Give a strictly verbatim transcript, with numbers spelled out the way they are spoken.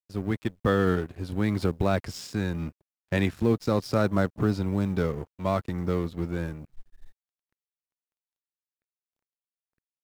is a wicked bird, his wings are black as sin, and he floats outside my prison window, mocking those within.